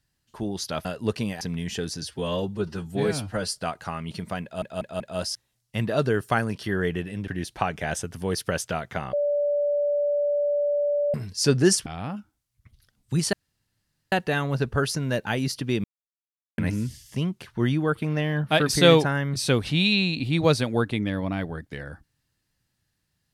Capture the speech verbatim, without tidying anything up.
cool stuff. Uh, looking at some new shows as well, but the voice press dot com, you can find uh, uh, uh, us and other finely curated and produced podcasts at the voice press dot com. So this, uh? we sat down with a person that I used to be, and mm-hmm. I think, were you working there for uh, a period so, of time? So he he wasn't working there when I worked there.